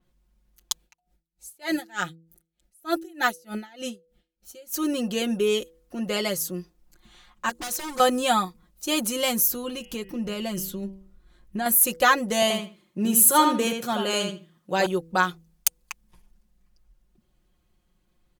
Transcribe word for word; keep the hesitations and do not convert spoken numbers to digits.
Senegal Centre national fiesu ningembe kundelensu. Akpasongonian fie dilensu like kundelensu. Nansikande nisambe kanle wayokpa.